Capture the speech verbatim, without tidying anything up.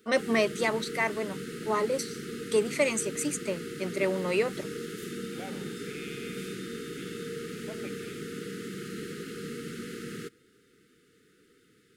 me metí a buscar, bueno, ¿cuál es, qué diferencia existe entre uno y otro? Claro, eh, fíjate que